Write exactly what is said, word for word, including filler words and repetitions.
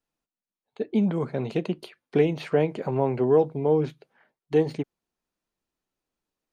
The Indo-Gangetic Plains rank among the world's most densely